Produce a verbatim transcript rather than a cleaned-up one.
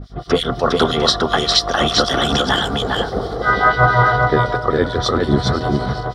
El portugués tú ha extraído de la lámina.